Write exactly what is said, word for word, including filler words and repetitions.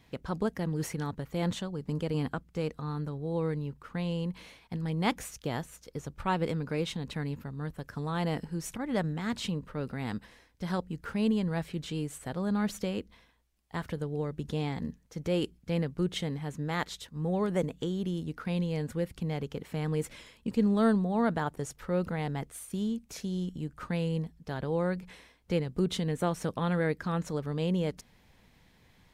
Get Public. I'm Lucy Nalpathanchil. We've been getting an update on the war in Ukraine. And my next guest is a private immigration attorney from North Carolina who started a matching program to help Ukrainian refugees settle in our state after the war began. To date, Dana Buchin has matched more than eighty Ukrainians with Connecticut families. You can learn more about this program at c t ukraine dot org. Dana Buchin is also honorary consul of Romania.